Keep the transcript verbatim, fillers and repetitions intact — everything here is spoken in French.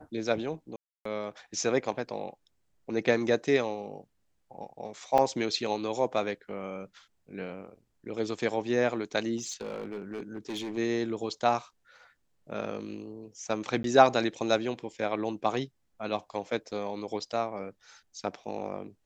les avions. Donc, euh, et c'est vrai qu'en fait, on, on est quand même gâté en, en, en France, mais aussi en Europe avec euh, le, le réseau ferroviaire, le Thalys, euh, le, le- le T G V, l'Eurostar. Euh, ça me ferait bizarre d'aller prendre l'avion pour faire Londres-Paris, alors qu'en fait, euh, en Eurostar, euh, ça prend, euh,